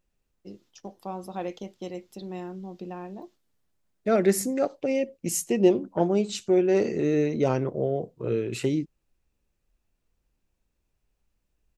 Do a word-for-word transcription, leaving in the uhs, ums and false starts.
e, çok fazla hareket gerektirmeyen hobilerle? Ya resim yapmayı hep istedim ama hiç böyle e, yani o e, şeyi